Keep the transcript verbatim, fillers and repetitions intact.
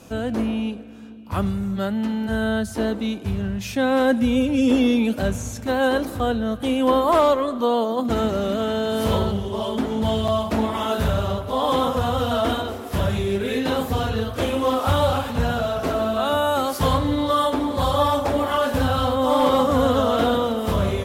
عم الناس بإرشادي أزكى الخلق وأرضاها. صلى الله على طه خير الخلق وأحلاها. صلى الله على طه